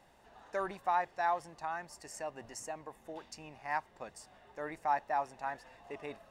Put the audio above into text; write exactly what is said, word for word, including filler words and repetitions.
thirty-five thousand times to sell the December fourteen half puts. thirty-five thousand times. They paid